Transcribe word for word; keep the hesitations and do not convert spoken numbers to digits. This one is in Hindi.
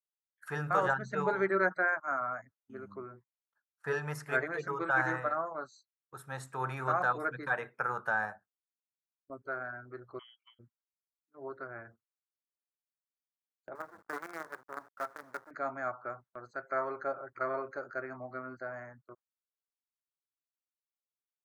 फ़िल्म हाँ, तो उसमें जानते सिंपल हो। वीडियो रहता है। हाँ, हुँ, बिल्कुल। फ़िल्म गाड़ी में स्क्रिप्टेड सिंपल होता वीडियो है, बनाओ बस। उसमें स्टोरी हाँ, होता है, पूरा उसमें चीज़ कैरेक्टर होता है। होता है, बिल्कुल, वो तो है। चलो फिर सही है फिर तो, काफ़ी इंटरेस्टिंग काम है आपका। थोड़ा-सा ट्रैवल का ट्रैवल क करने का मौका मिलता है तो